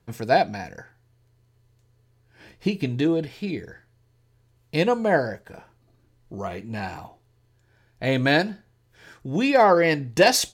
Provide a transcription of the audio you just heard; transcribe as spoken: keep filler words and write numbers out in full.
And for that matter, he can do it here, in America, right now. Amen? We are in desperate